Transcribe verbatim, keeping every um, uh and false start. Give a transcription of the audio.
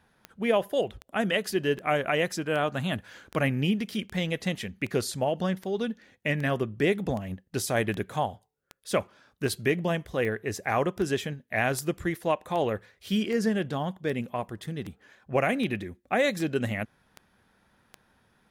We all fold. I'm exited. I, I exited out of the hand, but I need to keep paying attention because small blind folded and now the big blind decided to call. So this big blind player is out of position as the pre-flop caller. He is in a donk betting opportunity. What I need to do, I exited the hand.